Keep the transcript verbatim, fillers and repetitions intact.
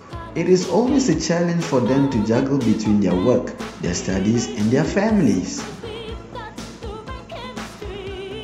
It is always a challenge for them to juggle between their work, their studies, and their families.